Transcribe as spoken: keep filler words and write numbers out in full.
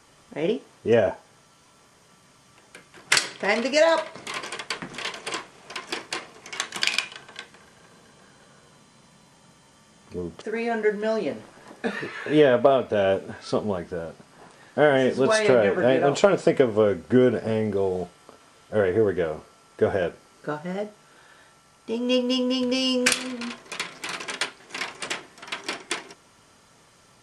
Ready? Yeah. Time to get up. three hundred million. Yeah, about that. Something like that. Alright, let's try it. I, I'm trying to think of a good angle. Alright, here we go. Go ahead. Go ahead. Ding, ding, ding, ding, ding.